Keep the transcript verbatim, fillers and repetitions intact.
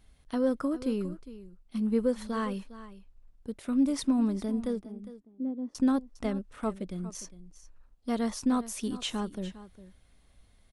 I will go to you, and we will fly. But from this moment until then, let us not tempt Providence. Let us not see each other.